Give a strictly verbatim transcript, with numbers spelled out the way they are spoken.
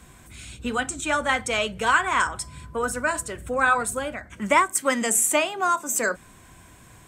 He went to jail that day, got out, but was arrested four hours later. That's when the same officer